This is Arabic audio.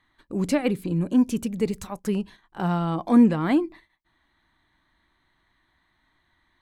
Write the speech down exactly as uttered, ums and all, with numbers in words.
وتعرفي إنه أنت تقدري تعطي آه أونلاين